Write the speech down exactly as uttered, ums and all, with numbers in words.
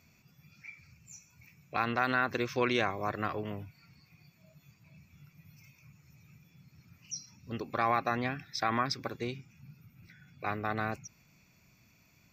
Lantana trifolia warna ungu. Untuk perawatannya sama seperti Lantana